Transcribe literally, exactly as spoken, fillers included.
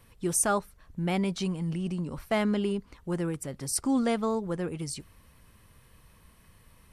yourself managing and leading your family, whether it's at the school level, whether it is your